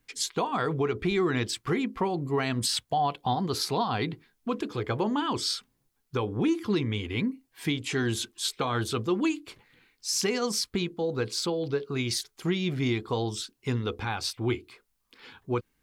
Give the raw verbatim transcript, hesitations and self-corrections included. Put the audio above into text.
Star would appear in its pre-programmed spot on the slide with the click of a mouse. The weekly meeting features Stars of the Week, salespeople that sold at least three vehicles in the past week. What